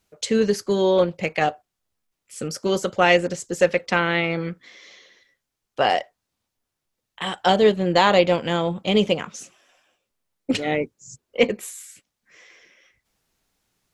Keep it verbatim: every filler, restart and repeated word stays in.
to the school and pick up some school supplies at a specific time. But uh, other than that, I don't know anything else. Yikes. It's,